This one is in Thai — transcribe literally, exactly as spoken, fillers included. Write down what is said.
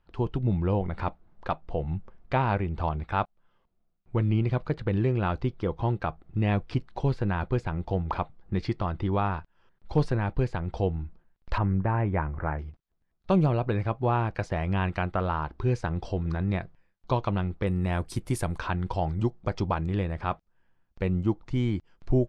ทั่วทุกมุมโลกนะครับกับผมก้ารินทร์นะครับวันนี้นะครับก็จะเป็นเรื่องราวที่เกี่ยวข้องกับแนวคิดโฆษณาเพื่อสังคมครับในชื่อตอนที่ว่าโฆษณาเพื่อสังคมทำได้อย่างไรต้องยอมรับเลยนะครับว่ากระแสงานการตลาดเพื่อสังคมนั้นเนี่ยก็กำลังเป็นแนวคิดที่สำคัญของยุคปัจจุบันนี้เลยนะครับเป็นยุคที่ผู้